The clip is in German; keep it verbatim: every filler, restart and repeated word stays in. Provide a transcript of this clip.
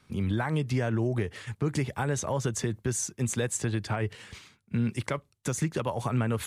ihm lange Dialoge, wirklich alles auserzählt bis ins letzte Detail. Ich glaube, das liegt aber auch an meiner